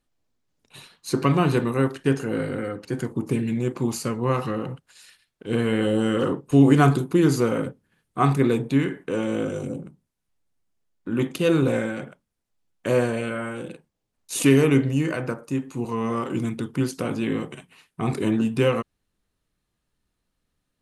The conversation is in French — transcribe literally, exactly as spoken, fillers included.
Cependant, j'aimerais peut-être euh, peut-être pour terminer, pour savoir, euh, euh, pour une entreprise, euh, entre les deux, euh, lequel euh, euh, serait le mieux adapté pour euh, une entreprise, c'est-à-dire euh, entre un leader